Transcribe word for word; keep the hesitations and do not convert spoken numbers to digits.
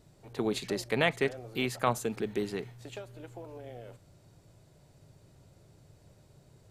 to which it is connected is constantly busy.